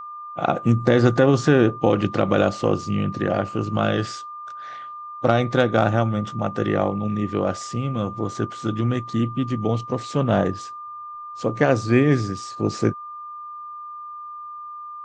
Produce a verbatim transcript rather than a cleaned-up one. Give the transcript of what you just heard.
Ah, em tese, até você pode trabalhar sozinho, entre aspas, mas para entregar realmente o material num nível acima, você precisa de uma equipe de bons profissionais. Só que às vezes você